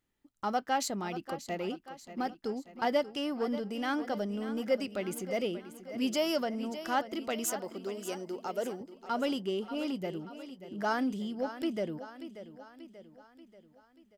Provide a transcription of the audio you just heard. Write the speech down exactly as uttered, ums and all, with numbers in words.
ಅವಕಾಶ ಮಾಡಿಕೊಟ್ಟರೆ ಮತ್ತು ಅದಕ್ಕೆ ಒಂದು ದಿನಾಂಕವನ್ನು ನಿಗದಿಪಡಿಸಿದರೆ ವಿಜಯವನ್ನು ಖಾತ್ರಿಪಡಿಸಬಹುದು ಎಂದು ಅವರು ಅವಳಿಗೆ ಹೇಳಿದರು. ಗಾಂಧಿ ಒಪ್ಪಿದರು.